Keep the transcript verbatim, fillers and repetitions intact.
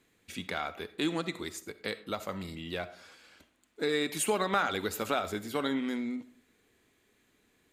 e una di queste è la famiglia. Eh, ti suona male questa frase? Ti suona in...